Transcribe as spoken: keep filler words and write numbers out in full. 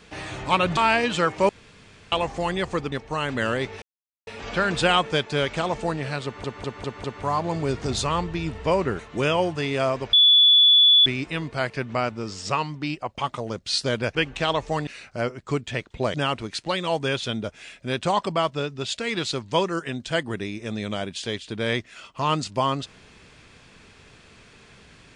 On a dies or focus California for the primary. Turns out that uh, California has a, a, a problem with the zombie voter. Well, the uh, the be impacted by the zombie apocalypse that uh, big California uh, could take place. Now, to explain all this and, uh, and to talk about the, the status of voter integrity in the United States today, Hans von